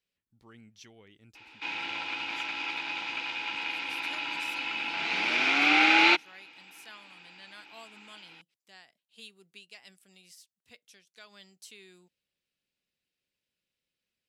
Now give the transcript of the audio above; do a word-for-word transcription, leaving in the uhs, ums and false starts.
bring joy into people's lives. Right, and selling them, and then all the money that he would be getting from these pictures going to